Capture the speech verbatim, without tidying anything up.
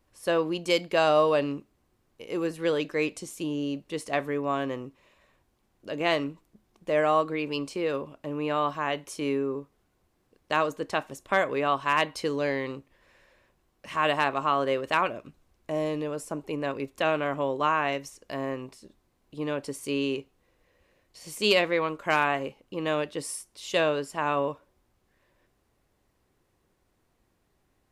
So we did go, and it was really great to see just everyone. And again, they're all grieving too. And we all had to, that was the toughest part. We all had to learn how to have a holiday without him. And it was something that we've done our whole lives. And, you know, to see, to see everyone cry, you know, it just shows how